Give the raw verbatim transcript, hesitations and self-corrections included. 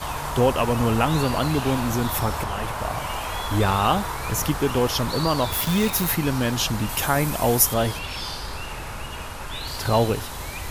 dort aber nur langsam angebunden sind, vergleichbar. Ja, es gibt in Deutschland immer noch viel zu viele Menschen, die kein ausreichend... Traurig.